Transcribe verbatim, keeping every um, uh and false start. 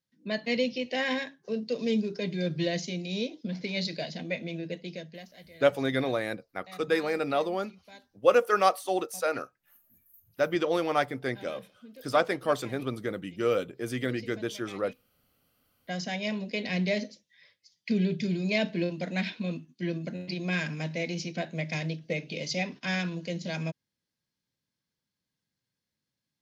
Materi kita untuk minggu ke dua belas ini mestinya juga sampai minggu ke tiga belas ada. Definitely going to land. Now, could they land another one? What if they're not sold at center? That'd be the only one I can think of. Because I think Carson Hinsman's going to be good. Is he going to be good this year as a red? Rasanya mungkin Anda dulu-dulunya belum pernah belum menerima materi sifat mekanik baik di S M A, mungkin selama